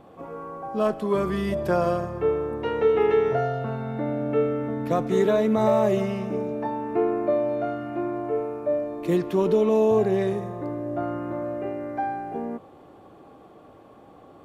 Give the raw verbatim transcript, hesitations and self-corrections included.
La tua vita capirai mai che il tuo dolore